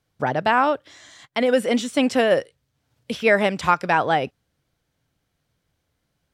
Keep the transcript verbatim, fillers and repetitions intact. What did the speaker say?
read about. And it was interesting to hear him talk about like